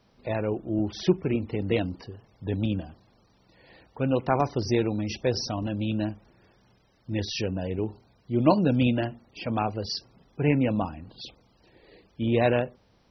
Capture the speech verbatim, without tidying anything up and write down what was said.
era o superintendente da mina. Quando ele estava a fazer uma inspeção na mina, nesse janeiro, e o nome da mina chamava-se Premier Mines. E era